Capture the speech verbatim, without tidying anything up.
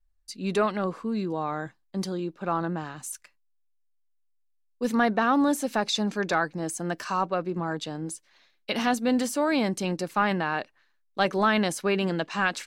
You don't know who you are until you put on a mask. With my boundless affection for darkness and the cobwebby margins, it has been disorienting to find that, like Linus waiting in the patch